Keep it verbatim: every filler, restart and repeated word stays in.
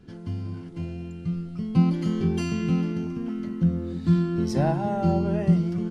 Is I